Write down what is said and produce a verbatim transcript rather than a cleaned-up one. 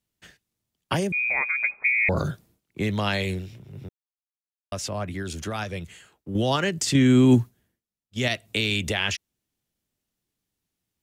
I have in my plus odd years of driving wanted to get a dash